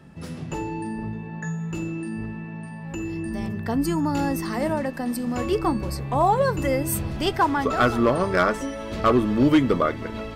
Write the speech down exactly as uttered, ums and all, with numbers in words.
Then consumers, higher order consumer, decomposer. All of this, they come under... So as long as I was moving the magnet,